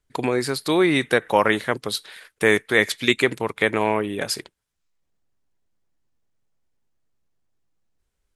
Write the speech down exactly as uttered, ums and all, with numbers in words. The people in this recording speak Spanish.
como dices tú, y te corrijan, pues te, te expliquen por qué no y así.